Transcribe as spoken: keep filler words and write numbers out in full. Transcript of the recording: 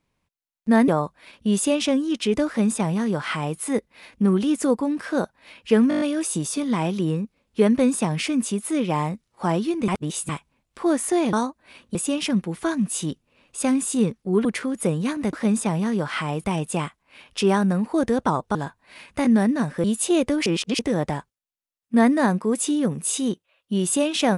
暖友宇先生一直都很想要有孩子，努力做功课，仍没有喜讯来临。原本想顺其自然怀孕的理想破碎了，宇先生不放弃，相信无论出怎样的很想要有孩子代价，只要能获得宝宝了，但暖暖和一切都是值得的。暖暖鼓起勇气，宇先生